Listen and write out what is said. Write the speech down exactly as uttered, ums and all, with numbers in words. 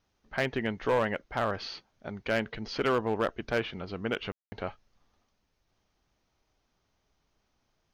painting and drawing at Paris, and gained considerable reputation as a miniature painter.